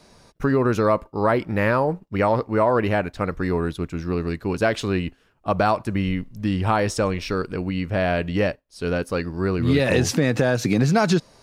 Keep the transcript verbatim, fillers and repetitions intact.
Pre-orders are up right now. We all we already had a ton of pre-orders, which was really, really cool. It's actually about to be the highest selling shirt that we've had yet. So that's like really, really yeah, cool. It's fantastic. And it's not just